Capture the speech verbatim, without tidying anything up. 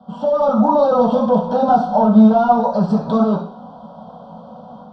Son algunos de los otros temas olvidados el sector